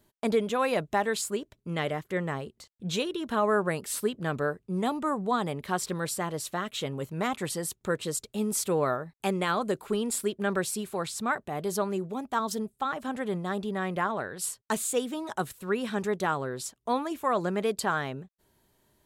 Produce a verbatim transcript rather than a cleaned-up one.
and enjoy a better sleep night after night. J D Power ranks Sleep Number number one in customer satisfaction with mattresses purchased in-store. And now the Queen Sleep Number C four Smart Bed is only one thousand five hundred ninety-nine dollars. A saving of three hundred dollars, only for a limited time.